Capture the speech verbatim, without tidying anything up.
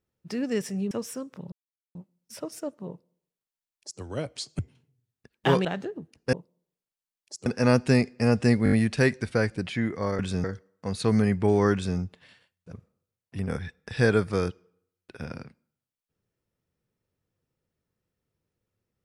do this, and you so simple, so simple. It's the reps. I well, mean, I do. And, and I think, and I think when you take the fact that you are on so many boards and, uh, you know, head of a, uh,